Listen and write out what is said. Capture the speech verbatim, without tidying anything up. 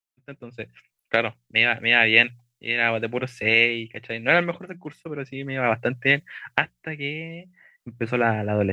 Entonces, claro, me iba, me iba bien. Era de puro seis, ¿cachai? No era el mejor del curso, pero sí me iba bastante bien. Hasta que empezó la, la adolescencia.